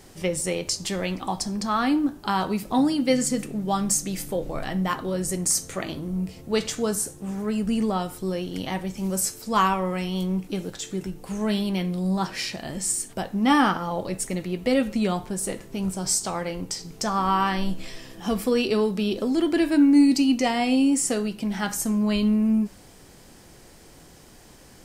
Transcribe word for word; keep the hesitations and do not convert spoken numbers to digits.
visit during autumn time. Uh, we've only visited once before, and that was in spring, which was really lovely. Everything was flowering, it looked really green and luscious. But now it's going to be a bit of the opposite. Things are starting to die. Hopefully it will be a little bit of a moody day so we can have some wind.